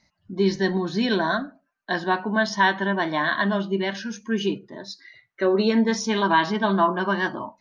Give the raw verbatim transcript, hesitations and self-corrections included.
Des de Mozilla, es va començar a treballar en els diversos projectes que haurien de ser la base del nou navegador.